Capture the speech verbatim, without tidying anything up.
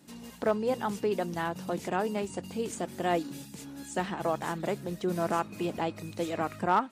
ប្រមានអំពីដំណើរថយក្រោយនៃសិទ្ធិស្ត្រីសហរដ្ឋអាមេរិកបញ្ជូនរដ្ឋពីដៃគំទេចរដ្ឋក្រោះ